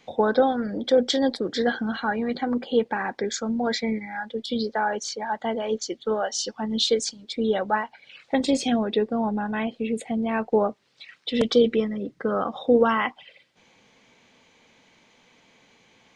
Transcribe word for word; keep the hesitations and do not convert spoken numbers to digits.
活动就真的组织的很好，因为他们可以把比如说陌生人啊都聚集到一起，然后大家一起做喜欢的事情，去野外。像之前我就跟我妈妈一起去参加过就是这边的一个户外